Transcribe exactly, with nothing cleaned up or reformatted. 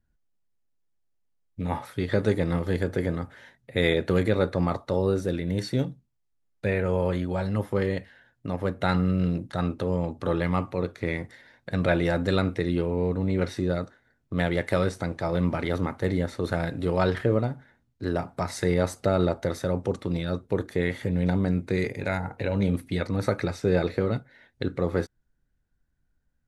No, fíjate que no, fíjate que no. Eh, tuve que retomar todo desde el inicio, pero igual no fue, no fue tan tanto problema porque en realidad de la anterior universidad me había quedado estancado en varias materias. O sea, yo álgebra la pasé hasta la tercera oportunidad porque genuinamente era, era un infierno esa clase de álgebra. El profesor